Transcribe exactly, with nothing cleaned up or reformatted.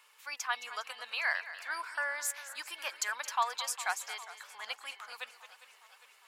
Every time you look in the mirror. Through Hers, you can get dermatologist-trusted, clinically proven